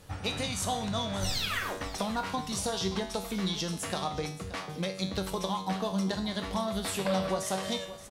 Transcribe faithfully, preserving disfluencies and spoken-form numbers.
était son nom. Ton apprentissage est bientôt fini, jeune scarabée. Mais il te faudra encore une dernière épreuve sur la voie sacrée.